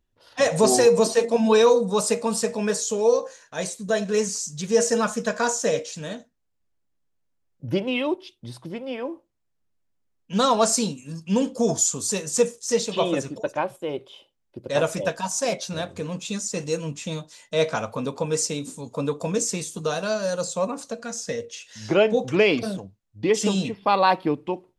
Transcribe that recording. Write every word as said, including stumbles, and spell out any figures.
É, você, você como eu, você quando você começou a estudar inglês, devia ser na fita cassete, né? Vinil, disco vinil. Não, assim, num curso. Você, você, você chegou a Tinha fazer fita curso? cassete. Fita Era fita cassete. cassete, né? Porque não tinha C D, não tinha. É, cara, quando eu comecei, quando eu comecei a estudar, era, era só na fita cassete. Grande Pô, Gleison, deixa eu te sim, falar que eu tô